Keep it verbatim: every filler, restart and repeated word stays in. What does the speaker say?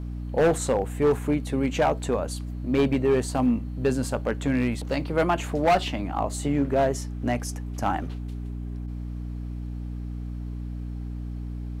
Also, feel free to reach out to us. Maybe there is some business opportunities. Thank you very much for watching. I'll see you guys next time.